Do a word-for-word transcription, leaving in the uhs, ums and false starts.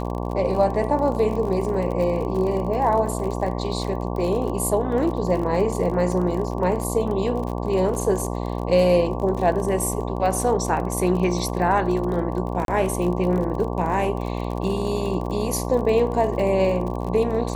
É, eu até estava vendo mesmo, é, e é real essa estatística que tem, e são muitos, é mais, é mais ou menos mais de cem mil crianças é, encontradas nessa situação, sabe? Sem registrar ali o nome do pai, sem ter o nome do pai, e, e isso também é, vem muito